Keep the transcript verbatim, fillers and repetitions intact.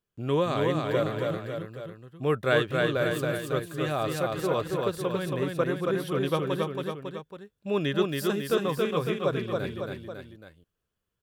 ନୂଆ ଆଇନ କାରଣରୁ ମୋ ଡ୍ରାଇଭିଂ ଲାଇସେନ୍ସ ପ୍ରକ୍ରିୟା ଆଶାଠାରୁ ଅଧିକ ସମୟ ନେଇପାରେ ବୋଲି ଶୁଣିବା ପରେ ମୁଁ ନିରୁତ୍ସାହିତ ନହୋଇ ରହିପାରିଲି ନାହିଁ।